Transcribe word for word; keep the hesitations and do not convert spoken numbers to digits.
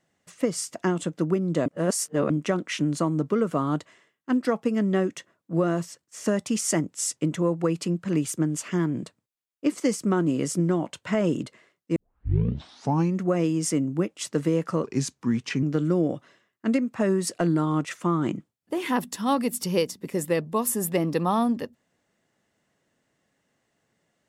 fist out of the window at Junctions on the boulevard and dropping a note worth thirty cents into a waiting policeman's hand. If this money is not paid, the find ways in which the vehicle is breaching the law and impose a large fine. They have targets to hit because their bosses then demand that